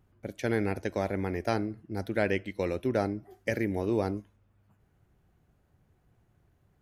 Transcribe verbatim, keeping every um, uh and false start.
Pertsonen arteko harremanetan, naturarekiko loturan, herri moduan...